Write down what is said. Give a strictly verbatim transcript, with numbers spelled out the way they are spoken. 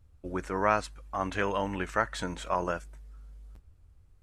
with a rasp until only fractions are left.